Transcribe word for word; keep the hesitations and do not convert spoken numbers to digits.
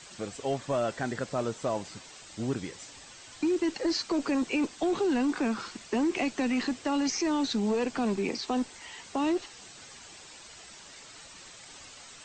of uh, kan die getalle selfs hoër wees? Nee, dit is skokkend en ongelukkig dink ek dat die getalle selfs hoër kan wees, want baie